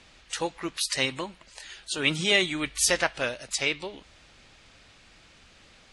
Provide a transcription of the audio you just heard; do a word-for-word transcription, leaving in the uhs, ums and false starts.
talk groups table. So in here you would set up a, a table